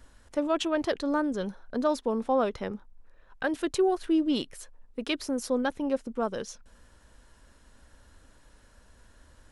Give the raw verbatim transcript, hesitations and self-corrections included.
So Roger went up to London, and Osborne followed him, and for two or three weeks the Gibsons saw nothing of the brothers.